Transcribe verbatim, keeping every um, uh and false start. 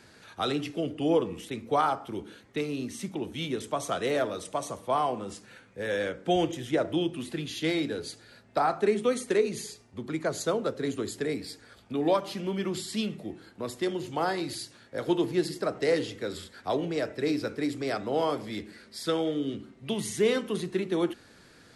Além de contornos, tem quatro, tem ciclovias, passarelas, passafaunas, é, pontes, viadutos, trincheiras. Tá a trezentos e vinte e três, duplicação da trezentos e vinte e três. No lote número cinco, nós temos mais é, rodovias estratégicas, a cento e sessenta e três, a trezentos e sessenta e nove, são duzentos e trinta e oito...